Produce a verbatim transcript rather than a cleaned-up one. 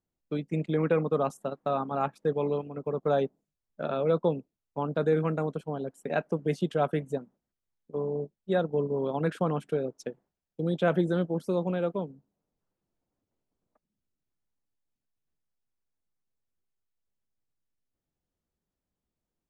দুই তিন কিলোমিটার মতো রাস্তা, তা আমার আসতে বললো মনে করো প্রায় আহ, ওরকম ঘন্টা দেড় ঘন্টা মতো সময় লাগছে, এত বেশি ট্রাফিক জ্যাম। তো কি আর বলবো, অনেক সময় নষ্ট হয়ে যাচ্ছে। তুমি ট্রাফিক জ্যামে পড়ছো কখনো এরকম?